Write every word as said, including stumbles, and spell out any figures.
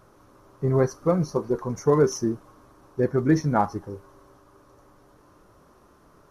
In response of the controversy, they published an article.